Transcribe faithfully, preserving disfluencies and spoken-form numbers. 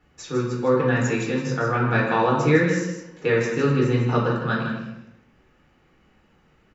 Grassroots organizations are run by volunteers; they are still using public money.